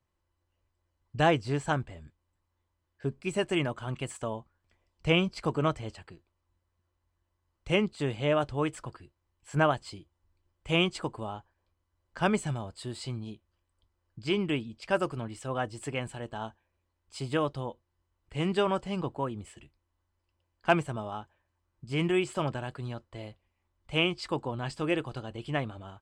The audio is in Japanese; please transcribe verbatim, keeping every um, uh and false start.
だいじゅうさん編復帰摂理の完結と天一国の定着。天中平和統一国、すなわち天一国は神様を中心に人類一家族の理想が実現された地上と天上の天国を意味する。神様は人類始祖の堕落によって天一国を成し遂げることができないまま